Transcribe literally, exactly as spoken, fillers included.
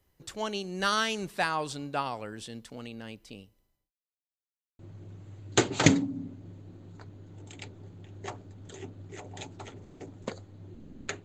twenty-nine thousand dollars in twenty nineteen.